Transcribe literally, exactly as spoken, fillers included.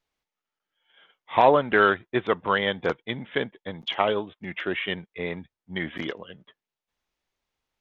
Hollander is a brand of infant and child nutrition in New Zealand.